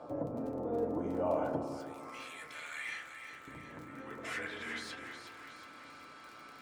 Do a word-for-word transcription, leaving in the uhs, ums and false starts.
We are the